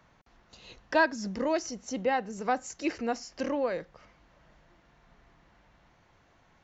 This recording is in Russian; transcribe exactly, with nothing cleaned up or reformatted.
как сбросить себя до заводских настроек